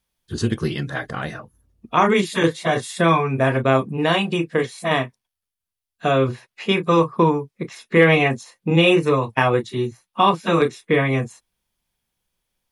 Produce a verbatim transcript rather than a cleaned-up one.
specifically impact eye health? Our research has shown that about ninety percent of people who experience nasal allergies also experience